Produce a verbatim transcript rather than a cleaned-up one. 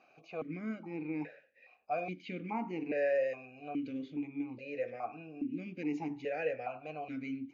With Your Mother, a With Your Mother eh, non te lo so nemmeno dire, ma mm, non per esagerare, ma almeno una ventina